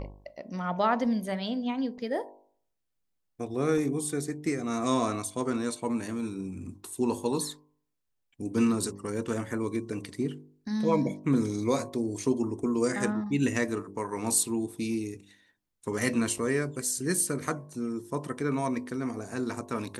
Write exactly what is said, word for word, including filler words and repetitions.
مع بعض من زمان يعني وكده؟ والله بص يا ستي، انا اه انا اصحابي، انا ليا اصحاب من ايام الطفوله خالص، وبيننا ذكريات وايام حلوه جدا كتير. طبعا امم. بحكم الوقت وشغل كل واحد، وفي اه. اللي هاجر بره مصر، وفي فبعدنا شويه، بس لسه لحد فتره كده نقعد نتكلم على الاقل، حتى لو نتكلم